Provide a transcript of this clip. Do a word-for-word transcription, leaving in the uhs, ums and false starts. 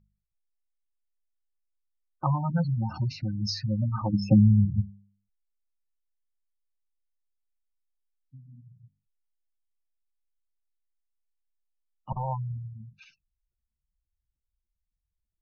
哦，那种我好喜欢吃，那个好香啊。嗯哦，